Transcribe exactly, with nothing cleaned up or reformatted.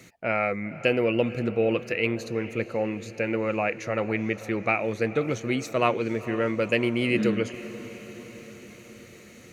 Um, then they were lumping the ball up to Ings to win flick-ons. Then they were like trying to win midfield battles. Then Douglas Luiz fell out with him, if you remember. Then he needed mm. Douglas